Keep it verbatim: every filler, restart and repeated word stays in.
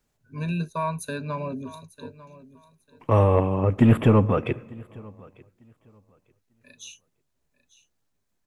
مين اللي طعن سيدنا عمر بن الخطاب؟ اه اديني اختيارات بقى كده. ماشي.